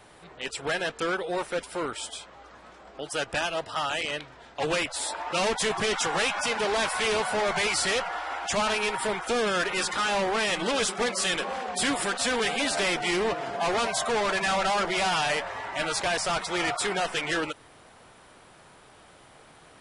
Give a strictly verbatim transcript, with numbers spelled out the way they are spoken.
It's Wren at third, Orf at first. Holds that bat up high and awaits. The oh two pitch raked into left field for a base hit. Trotting in from third is Kyle Wren. Lewis Brinson, two for two in his debut. A run scored and now an R B I. And the Sky Sox lead at two nothing here in the